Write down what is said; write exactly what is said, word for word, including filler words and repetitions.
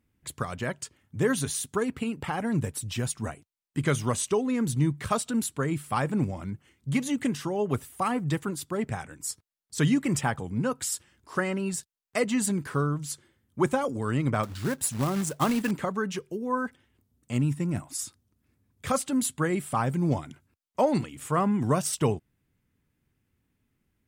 project, there's a spray paint pattern that's just right. Because Rust-Oleum's new Custom Spray five in one gives you control with five different spray patterns. So you can tackle nooks, crannies, edges, and curves without worrying about drips, runs, uneven coverage, or anything else. Custom Spray five in one. Only from Rust-Oleum.